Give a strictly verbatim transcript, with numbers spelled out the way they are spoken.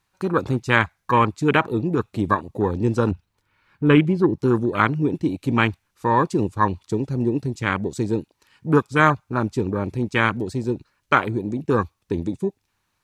kết luận thanh tra còn chưa đáp ứng được kỳ vọng của nhân dân. Lấy ví dụ từ vụ án Nguyễn Thị Kim Anh, Phó trưởng phòng chống tham nhũng thanh tra Bộ Xây dựng, được giao làm trưởng đoàn thanh tra Bộ Xây dựng tại huyện Vĩnh Tường, tỉnh Vĩnh Phúc.